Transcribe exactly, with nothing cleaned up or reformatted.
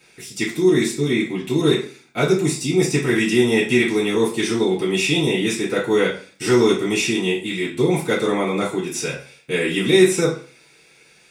архитектуры, истории и культуры о допустимости проведения перепланировки жилого помещения, если такое жилое помещение или дом, в котором оно находится, является